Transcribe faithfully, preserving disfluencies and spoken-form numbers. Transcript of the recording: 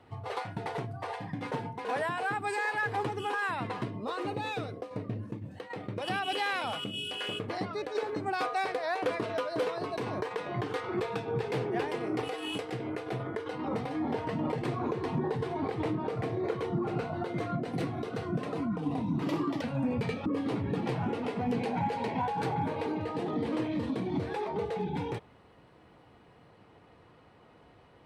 बजा रहा बजा रहा को मत बड़ा मान ले बजा बजा एक ही नहीं बढ़ाता है